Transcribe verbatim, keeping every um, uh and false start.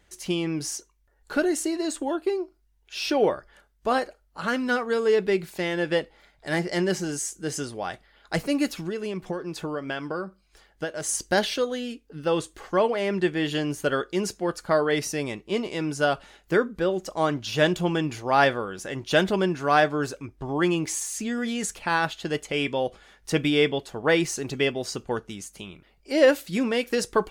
teams. Could I see this working? Sure, but I'm not really a big fan of it, and I, and this is this is why. I think it's really important to remember that especially those Pro-Am divisions that are in sports car racing and in IMSA, they're built on gentleman drivers, and gentleman drivers bringing serious cash to the table to be able to race and to be able to support these teams. If you make this